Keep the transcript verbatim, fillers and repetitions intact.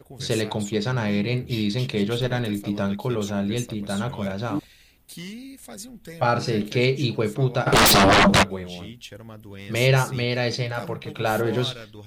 a se le conversar confiesan a Eren y sobre dicen que ellos eran gente el falando titán aqui antes de colosal y el conversar com a titán senhora, acorazado. que fazia um tempo, né, Parce, que a qué gente não hijueputa falava sobre huevón. labirintite, era uma doença Mera, assim, mera que escena, estava um porque pouco claro, ellos fora do